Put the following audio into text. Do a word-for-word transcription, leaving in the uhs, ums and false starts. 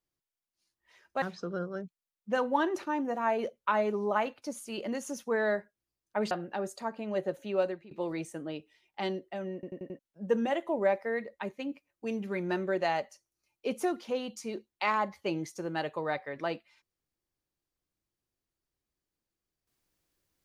But absolutely. The one time that I I like to see, and this is where I was um, I was talking with a few other people recently, and and the medical record, I think we need to remember that it's okay to add things to the medical record. Like